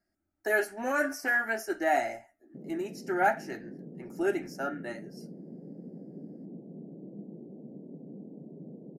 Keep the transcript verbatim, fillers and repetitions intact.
There's one service a day, in each direction, including Sundays.